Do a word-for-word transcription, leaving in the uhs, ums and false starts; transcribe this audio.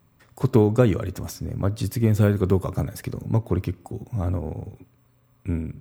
ことが言われてますね。まあ、実現されるかどうかわかんないですけど、まあ、これ結構、あの、うん、